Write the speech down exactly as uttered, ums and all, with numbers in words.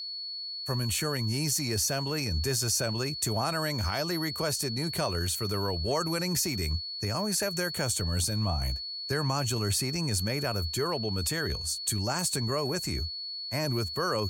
From ensuring easy assembly and disassembly to honoring highly requested new colors for their award-winning seating, they always have their customers in mind. Their modular seating is made out of durable materials to last and grow with you. And with Burrow,